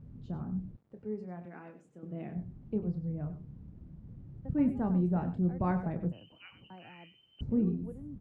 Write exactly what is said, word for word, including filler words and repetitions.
John, the bruise around her eye was still there. It was real. Please tell me you got into a bar fight with... I add, please. Wooden